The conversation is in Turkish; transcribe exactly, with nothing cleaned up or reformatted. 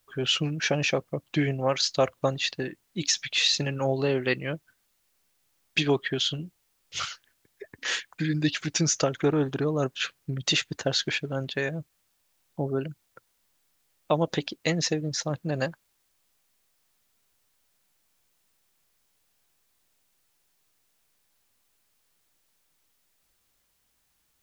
Bakıyorsun şen şakrak düğün var. Stark'tan işte X bir kişisinin oğlu evleniyor. Bir bakıyorsun düğündeki bütün Stark'ları öldürüyorlar. Çok müthiş bir ters köşe bence ya o bölüm. Ama peki en sevdiğin sahne ne?